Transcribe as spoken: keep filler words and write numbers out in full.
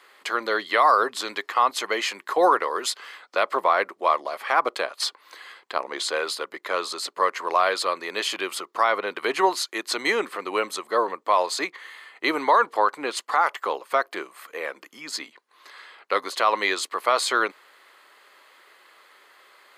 turn their yards into conservation corridors that provide wildlife habitats. Ptolemy says that because this approach relies on the initiatives of private individuals, it's immune from the whims of government policy. Even more important, it's practical, effective, and easy. Douglas Ptolemy is professor